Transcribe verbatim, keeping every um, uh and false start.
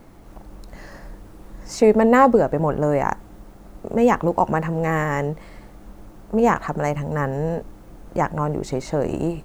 ชีวิตมันน่าเบื่อไปหมดเลยอะไม่อยากลุกออกมาทำงานไม่อยากทำอะไรทั้งนั้นอยากนอนอยู่เฉย